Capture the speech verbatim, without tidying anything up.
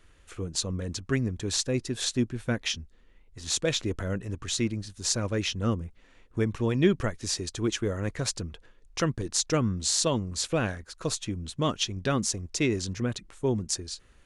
influence on men to bring them to a state of stupefaction is especially apparent in the proceedings of the Salvation Army, who employ new practices to which we are unaccustomed: trumpets, drums, songs, flags, costumes, marching, dancing, tears, and dramatic performances.